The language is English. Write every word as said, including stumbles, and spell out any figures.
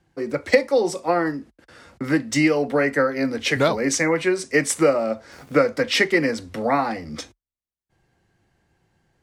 The pickles aren't the deal breaker in the Chick-fil-A no. sandwiches. It's the, the the chicken is brined.